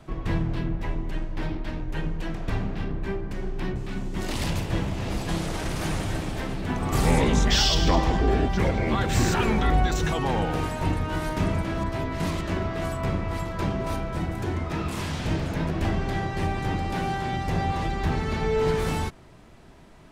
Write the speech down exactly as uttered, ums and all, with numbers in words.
Unstoppable. I've sundered this cabal.